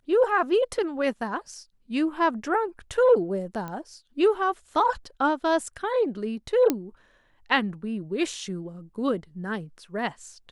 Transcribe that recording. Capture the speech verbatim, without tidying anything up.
You have eaten with us. You have drunk too with us. You have thought of us kindly too, and we wish you a good night's rest.